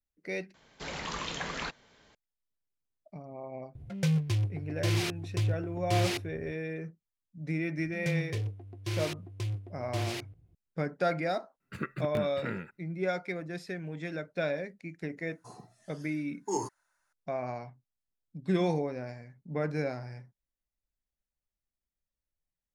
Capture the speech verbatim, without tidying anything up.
Cricket England से चालू हुआ, फिर धीरे धीरे सब आ, बढ़ता गया और इंडिया की वजह से मुझे लगता है कि क्रिकेट अभी ग्रो हो रहा है, बढ़ रहा है।